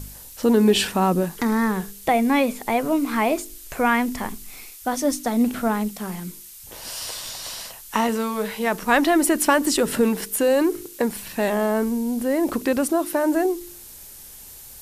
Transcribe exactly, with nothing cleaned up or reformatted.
So eine Mischfarbe. Ah, dein neues Album heißt Primetime. Was ist deine Primetime? Also, ja, Primetime ist jetzt zwanzig Uhr fünfzehn im Fernsehen. Guckt ihr das noch, Fernsehen?